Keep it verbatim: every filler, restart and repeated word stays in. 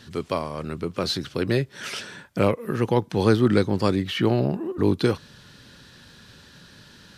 ne peut pas, ne peut pas s'exprimer. Alors, je crois que pour résoudre la contradiction, l'auteur